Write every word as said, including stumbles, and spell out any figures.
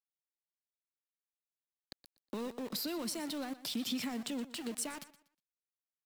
我我所以我现在就来提提看，就这个家庭